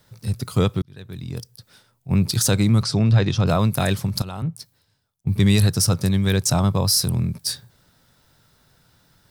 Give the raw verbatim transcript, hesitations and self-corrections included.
hat der Körper rebelliert. Und ich sage immer, Gesundheit ist halt auch ein Teil vom Talent. Und bei mir hat das halt dann nicht mehr zusammenpassen. Und